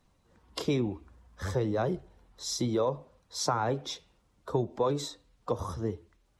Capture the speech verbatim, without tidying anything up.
Cyw, chaeau, suo, saets, cowbois, gochddu.